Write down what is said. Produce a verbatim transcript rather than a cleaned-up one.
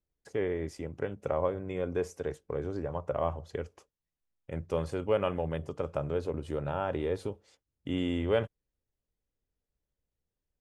que siempre en el trabajo hay un nivel de estrés, por eso se llama trabajo, ¿cierto? Entonces, bueno, al momento tratando de solucionar y eso, y bueno,